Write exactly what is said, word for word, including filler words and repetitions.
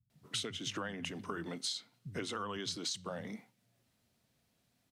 such as drainage improvements, as early as this spring.